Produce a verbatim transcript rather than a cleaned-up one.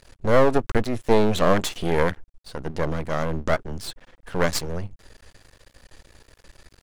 "No, the pretty things aren't here," said the demigod in Bretons, caressingly.